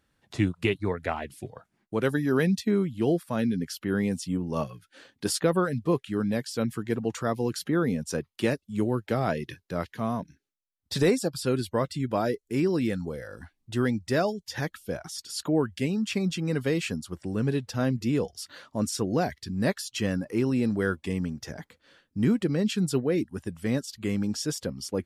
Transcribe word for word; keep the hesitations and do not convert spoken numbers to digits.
to get your guide for. Whatever you're into, you'll find an experience you love. Discover and book your next unforgettable travel experience at get your guide dot com. Today's episode is brought to you by Alienware. During Dell Tech Fest, score game-changing innovations with limited-time deals on select next-gen Alienware gaming tech. New dimensions await with advanced gaming systems like